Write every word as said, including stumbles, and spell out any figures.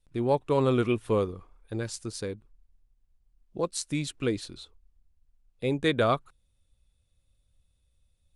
They walked on a little further, and Esther said, "What's these places? Ain't they dark?"